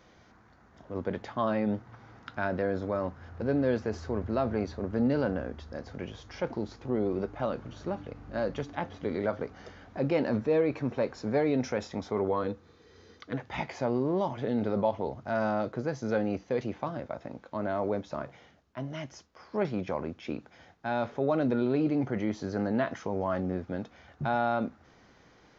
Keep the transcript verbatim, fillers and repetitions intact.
a little bit of thyme uh, there as well. But then there's this sort of lovely sort of vanilla note that sort of just trickles through the palate, which is lovely, uh, just absolutely lovely. Again, a very complex, very interesting sort of wine, and it packs a lot into the bottle, because uh, this is only thirty-five, I think, on our website, and that's pretty jolly cheap. Uh, for one of the leading producers in the natural wine movement, um,